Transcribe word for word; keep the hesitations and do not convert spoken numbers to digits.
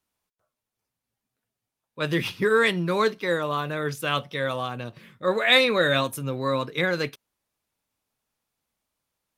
Whether you're in North Carolina or South Carolina or anywhere else in the world, here are the